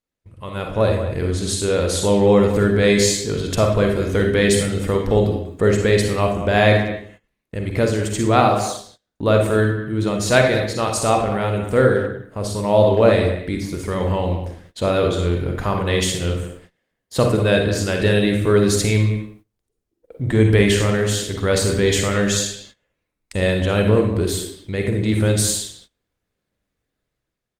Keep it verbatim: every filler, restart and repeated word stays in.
on that play. It was just a slow roller to third base. It was a tough play for the third baseman. The throw pulled the first baseman off the bag. And because there's two outs, Ledford, who was on second, is not stopping around in third, hustling all the way, beats the throw home. So that was a, a combination of something that is an identity for this team. Good base runners, aggressive base runners. And Johnny Bloom is making the defense